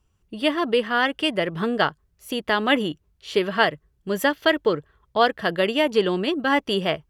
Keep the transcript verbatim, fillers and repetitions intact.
यह बिहार के दरभंगा, सीतामढ़ी, शिवहर, मुज़फ़्फ़रपुर और खगड़िया जिलों में बहती है।